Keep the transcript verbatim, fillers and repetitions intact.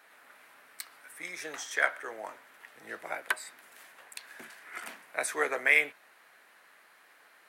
Ephesians chapter one in your Bibles. That's where the main